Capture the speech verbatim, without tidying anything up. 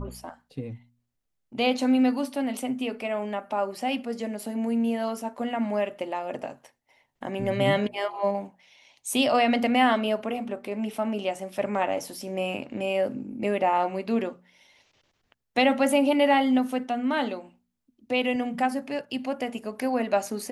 pausa. Sí. De hecho, a mí me gustó en el sentido que era una pausa y pues yo no soy muy miedosa con la muerte, la verdad. A mí no me da Ujú. miedo. Sí, obviamente me daba miedo, por ejemplo, que mi familia se enfermara, eso sí me, me, me hubiera dado muy duro. Pero pues en general no fue tan malo. Pero en un caso hipo- hipotético que vuelva a suceder,